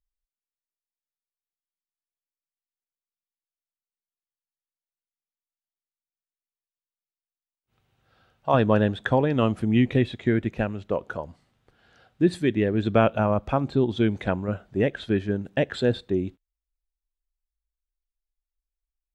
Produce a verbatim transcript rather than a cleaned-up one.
Hi, my name's Colin. I'm from U K Security Cameras dot com. This video is about our pan-tilt zoom camera, the X Vision X S D